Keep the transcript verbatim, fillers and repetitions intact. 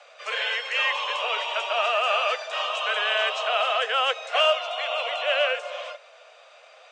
Привыкли только так, встречая каждый новый день.